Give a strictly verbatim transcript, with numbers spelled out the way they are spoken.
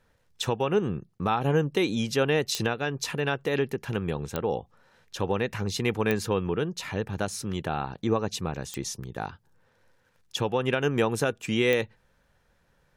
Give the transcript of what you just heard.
저번은 말하는 때 이전에 지나간 차례나 때를 뜻하는 명사로 저번에 당신이 보낸 선물은 잘 받았습니다. 이와 같이 말할 수 있습니다. 저번이라는 명사 뒤에